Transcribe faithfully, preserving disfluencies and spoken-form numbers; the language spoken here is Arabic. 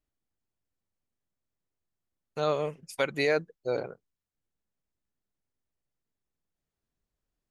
اه فرديات. آه،